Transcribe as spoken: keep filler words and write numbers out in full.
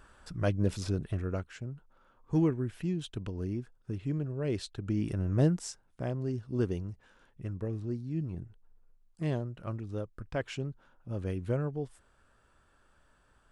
It's a magnificent introduction. Who would refuse to believe the human race to be an immense family living in brotherly union, and under the protection of a venerable